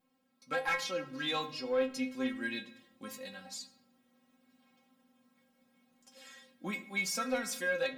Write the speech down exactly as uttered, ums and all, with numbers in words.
but actually real joy deeply rooted within us. We we sometimes fear that